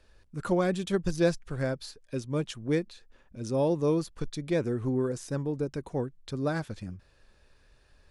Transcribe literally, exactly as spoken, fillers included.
The coadjutor possessed, perhaps, as much wit as all those put together who were assembled at the court to laugh at him.